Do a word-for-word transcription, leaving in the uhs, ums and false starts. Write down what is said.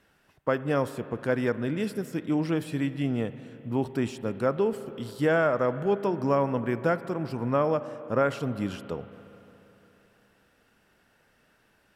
Поднялся по карьерной лестнице, и уже в середине двухтысячных годов я работал главным редактором журнала Russian Digital.